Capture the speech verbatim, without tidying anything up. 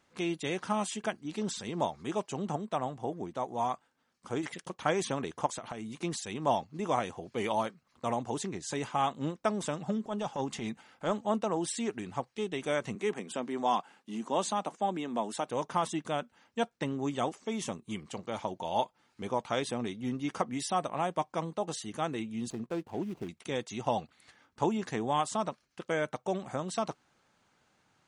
記者卡舒吉已經死亡。美國總統特朗普回答話，佢睇起上嚟確實係已經死亡，呢個係好悲哀。特朗普星期四下午登上空軍一號前，響安德魯斯聯合基地嘅停機坪上邊話，如果沙特方面謀殺咗卡舒吉，一定會有非常嚴重嘅後果。美國睇起上嚟願意給予沙特阿拉伯更多嘅時間嚟完成對土耳其嘅指控。土耳其話沙特嘅特工響沙特